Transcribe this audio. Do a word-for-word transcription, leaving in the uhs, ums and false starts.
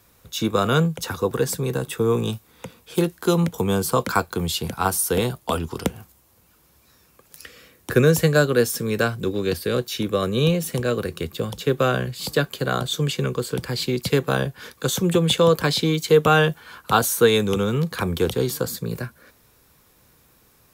집안은 작업을 했습니다. 조용히 힐끔 보면서 가끔씩 아서의 얼굴을. 그는 생각을 했습니다. 누구겠어요? 집안이 생각을 했겠죠. 제발 시작해라. 숨 쉬는 것을 다시 제발. 그러니까 숨 좀 쉬어 다시 제발. 아서의 눈은 감겨져 있었습니다.